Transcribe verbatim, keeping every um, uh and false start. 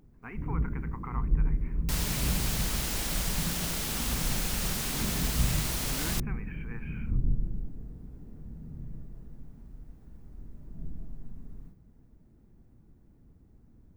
Na, itt voltak ezek a karakterek. Nőttem is, és...